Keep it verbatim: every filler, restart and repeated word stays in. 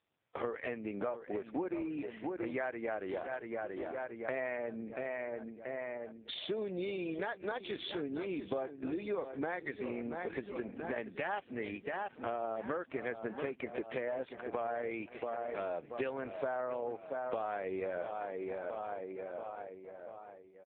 her ending up with Woody, Woody, yada yada yada yada yada yada, and and and Soon Yi, not not just Soon Yi, but New York Magazine has been, and Daphne uh, Merkin has been taken to task by uh, Dylan Farrell, by uh, by. Uh, by uh,